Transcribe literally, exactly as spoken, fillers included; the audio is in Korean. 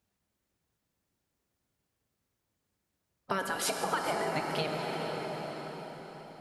맞아. 식구가 되는 느낌.